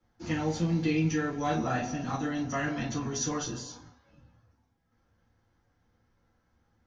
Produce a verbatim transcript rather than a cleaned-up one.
can also endanger wildlife and other environmental resources.